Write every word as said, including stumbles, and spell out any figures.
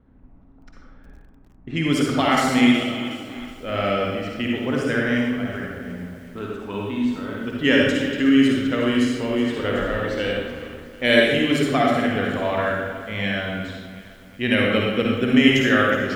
He was a classmate of uh, these people. What is their name? I forget their name. The Quopies, right? The, yeah, the Tuies or the Toies, Quopies, whatever, however you say it. And he was a classmate of their daughter, and, you know, the, the, the matriarch of the